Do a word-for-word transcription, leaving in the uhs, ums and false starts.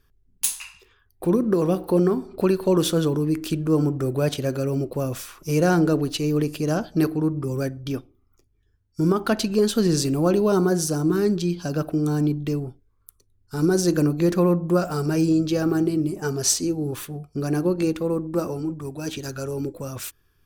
Ku ludda olwa kkono kuliko olusozi olubikkiddwa omuddo ogwa kiragala omukwafu era nga bwe kyeyolekera ne ku ludda olwa ddyo. Mu makkati g'ensozi zino waliwo amazzi amangi agakuŋŋaaniddewo. Amazzi gano geetooloddwa amayinja amanene amasiiwuufu nga nago geetooloddwa omuddo ogwa kiragala omukwafu.